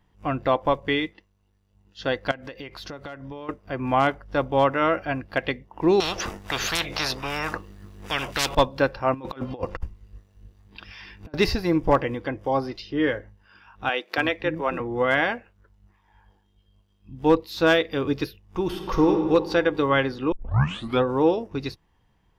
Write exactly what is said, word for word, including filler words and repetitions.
on top of it. So I cut the extra cardboard, I mark the border and cut a groove to fit this board on top of the thermocol board. Now this is important, you can pause it here. I connected one wire, both sides uh, with two screws, both sides of the wire is loose. The row which is